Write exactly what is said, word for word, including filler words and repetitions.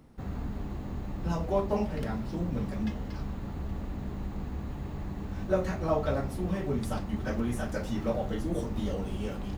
เราก็ต้องพยายามสู้เหมือนกันหมดครับแล้วเรากำลังสู้ให้บริษัทอยู่แต่บริษัทจะถีบเราออกไปสู้คนเดียวนี้อย่างนี้